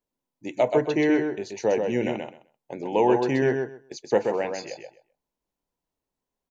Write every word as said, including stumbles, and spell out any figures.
The upper tier is Tribuna, and the lower tier is Preferencia.